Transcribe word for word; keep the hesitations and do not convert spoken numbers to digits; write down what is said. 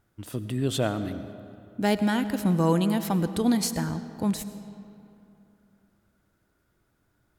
Verduurzaming. Bij het maken van woningen van beton en staal komt